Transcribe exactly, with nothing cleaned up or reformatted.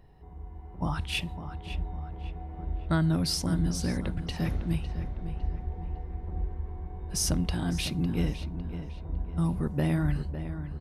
Watch and watch and watch. I know Slim is there to protect me. But sometimes she can get overbearing.